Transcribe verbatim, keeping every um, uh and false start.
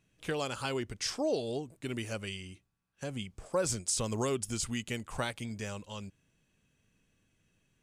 Carolina Highway Patrol going to be have a heavy presence on the roads this weekend, cracking down on